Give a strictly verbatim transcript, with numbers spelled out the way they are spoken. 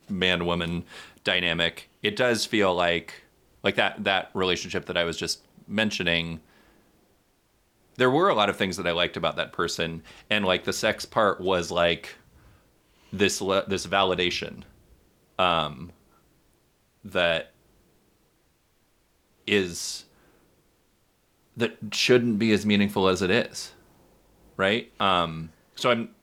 man-woman dynamic, it does feel like like that that relationship that I was just mentioning. There were a lot of things that I liked about that person, and like the sex part was like this this validation um, that is that shouldn't be as meaningful as it is, right? Um, so I'm